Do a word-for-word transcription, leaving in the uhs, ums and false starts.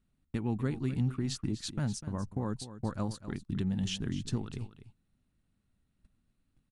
It will greatly increase the expense of our courts or else greatly diminish their utility.